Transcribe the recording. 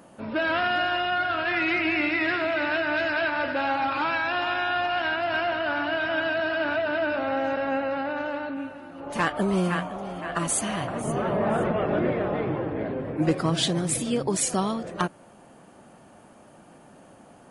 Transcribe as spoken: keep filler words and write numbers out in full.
طعم عسل به کارشناسی استاد